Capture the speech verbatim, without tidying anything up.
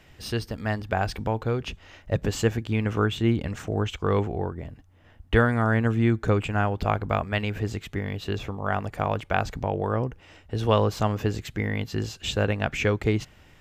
assistant men's basketball coach at Pacific University in Forest Grove, Oregon. During our interview, Coach and I will talk about many of his experiences from around the college basketball world, as well as some of his experiences setting up showcase